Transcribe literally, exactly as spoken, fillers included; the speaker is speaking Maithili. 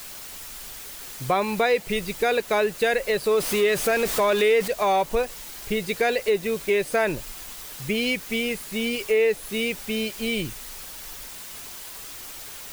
Bombay physical culture association college of physical education B P C A C P E.